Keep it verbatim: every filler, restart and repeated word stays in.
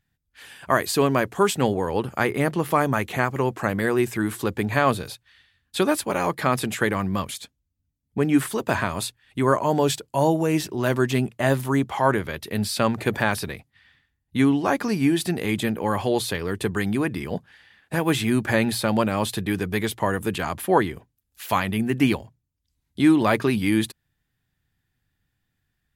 All right, so in my personal world, I amplify my capital primarily through flipping houses. So that's what I'll concentrate on most. When you flip a house, you are almost always leveraging every part of it in some capacity. You likely used an agent or a wholesaler to bring you a deal. That was you paying someone else to do the biggest part of the job for you, finding the deal. You likely used